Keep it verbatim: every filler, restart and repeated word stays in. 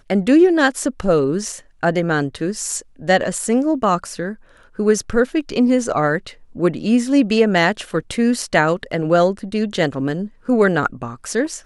And do you not suppose, Adeimantus, that a single boxer who is perfect in his art would easily be a match for two stout and well-to-do gentlemen who were not boxers?